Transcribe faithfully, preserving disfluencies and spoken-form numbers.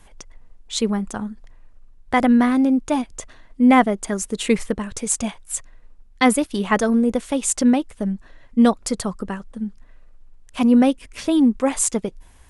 it," she went on, "that a man in debt never tells the truth about his debts, as if he had only the face to make them, not to talk about them. Can you make a clean breast of it